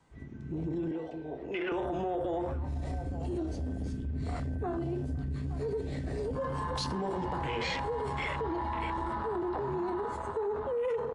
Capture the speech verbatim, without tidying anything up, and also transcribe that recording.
Niloloko mo. Niloloko mo ako. Mami. Gusto mo akong patay?